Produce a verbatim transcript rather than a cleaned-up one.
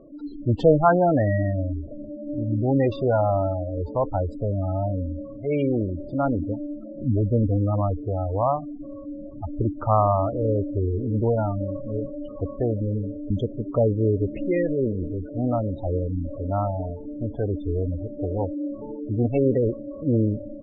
이천사 년에 인도네시아에서 발생한 헤이 쓰나미죠. 모든 동남아시아와 아프리카의 그 인도양에 겉에 있는 인접 국가들의 피해를 이제 중난 자연 재난 형태로 재현을 했고요. 지금 헤이의 이